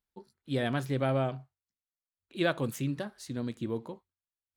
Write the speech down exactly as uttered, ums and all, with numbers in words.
y además llevaba iba con cinta, si no me equivoco.